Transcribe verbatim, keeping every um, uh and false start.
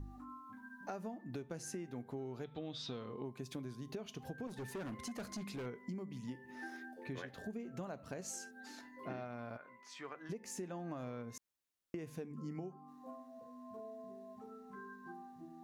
Avant de passer donc aux réponses aux questions des auditeurs, je te propose de faire un petit article immobilier que ouais. j'ai trouvé dans la presse euh, sur l'excellent euh, C F M Immo.